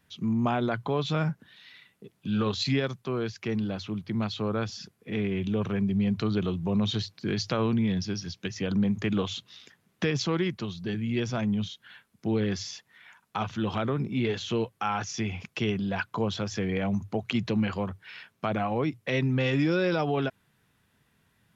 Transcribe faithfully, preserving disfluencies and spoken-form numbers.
mala cosa. Lo cierto es que en las últimas horas eh, los rendimientos de los bonos est- estadounidenses, especialmente los tesoritos de diez años, pues aflojaron y eso hace que la cosa se vea un poquito mejor para hoy en medio de la bola